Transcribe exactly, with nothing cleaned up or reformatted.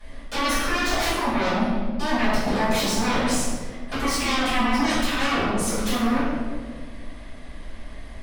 It is clear to everyone, even to the anxious nurse, that the stranger was not tired and so